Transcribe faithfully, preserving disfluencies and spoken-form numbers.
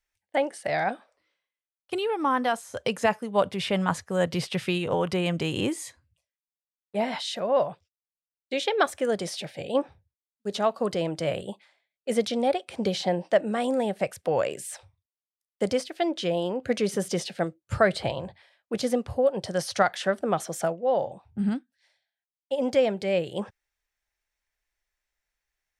Thanks, Sarah. Can you remind us exactly what Duchenne muscular dystrophy or D M D is? Yeah, sure. Duchenne muscular dystrophy, which I'll call D M D, is a genetic condition that mainly affects boys. The dystrophin gene produces dystrophin protein, which is important to the structure of the muscle cell wall. Mm-hmm. In D M D,